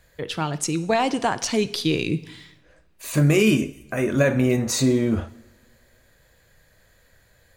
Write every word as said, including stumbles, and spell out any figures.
spirituality. Where did that take you? For me, it led me into